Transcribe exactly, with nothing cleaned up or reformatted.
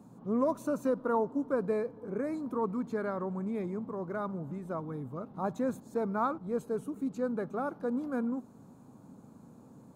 În loc să se preocupe de reintroducerea României în programul Visa Waiver, acest semnal este suficient de clar că nimeni nu